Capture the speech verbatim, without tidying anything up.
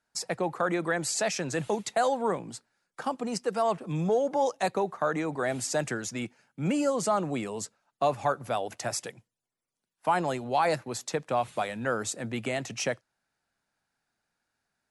echocardiogram sessions in hotel rooms. Companies developed mobile echocardiogram centers, the Meals on Wheels of heart valve testing. Finally, Wyeth was tipped off by a nurse and began to check